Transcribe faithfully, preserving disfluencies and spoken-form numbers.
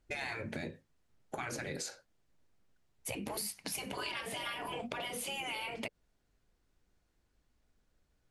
Presidente. ¿Cuál sería eso? Si, pus- si pudiera hacer algún presidente,